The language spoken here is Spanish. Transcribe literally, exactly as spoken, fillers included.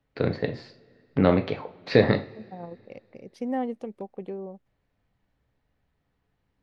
Entonces, no me quejo. Ah, ok, ok. Sí, no, yo tampoco, yo